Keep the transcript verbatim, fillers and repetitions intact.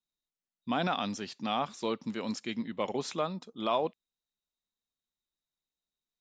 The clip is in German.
Meiner Ansicht nach sollten wir uns gegenüber Russland laut